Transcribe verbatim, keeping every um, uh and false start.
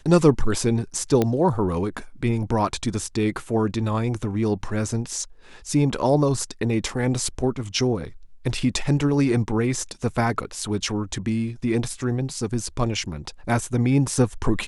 Another person, still more heroic, being brought to the stake for denying the real presence, seemed almost in a transport of joy, and he tenderly embraced the faggots which were to be the instruments of his punishment, as the means of procuring